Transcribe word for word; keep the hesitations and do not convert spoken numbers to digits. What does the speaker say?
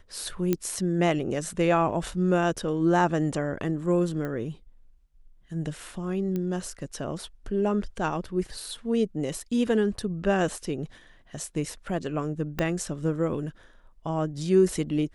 sweet-smelling as they are of myrtle, lavender, and rosemary, and the fine muscatels plumped out with sweetness even unto bursting, as they spread along the banks of the Rhone, are deucedly